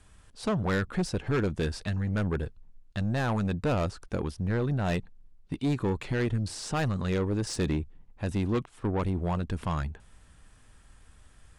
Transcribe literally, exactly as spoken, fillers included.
Somewhere Chris had heard of this and remembered it, and now in the dusk that was nearly night, the eagle carried him silently over the city as he looked for what he wanted to find.